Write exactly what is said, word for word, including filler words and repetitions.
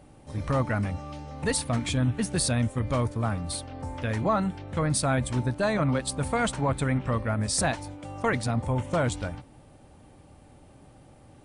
Programming. This function is the same for both lines. Day one coincides with the day on which the first watering program is set, for example, Thursday.